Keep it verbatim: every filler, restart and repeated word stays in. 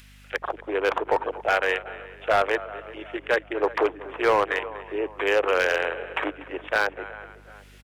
Ecco, qui adesso può contare Chavez, significa che l'opposione che per eh, più di dieci anni